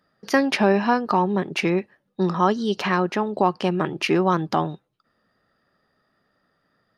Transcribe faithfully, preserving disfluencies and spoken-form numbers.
爭取香港民主，唔可以靠中國嘅民主運動